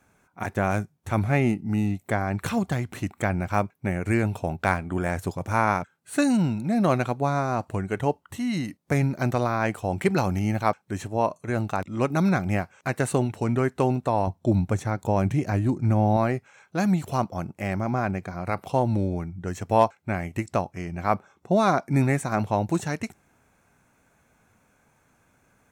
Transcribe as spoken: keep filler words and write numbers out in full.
อาจจะทำให้มีการเข้าใจผิดกันนะครับในเรื่องของการดูแลสุขภาพซึ่งแน่นอนนะครับว่าผลกระทบที่เป็นอันตรายของคลิปเหล่านี้นะครับโดยเฉพาะเรื่องการลดน้ำหนักเนี่ยอาจจะส่งผลโดยตรงต่อกลุ่มประชากรที่อายุน้อยและมีความอ่อนแอมากๆในการรับข้อมูลโดยเฉพาะใน TikTok เองนะครับเพราะว่าหนึ่งในสามของผู้ใช้ TikTok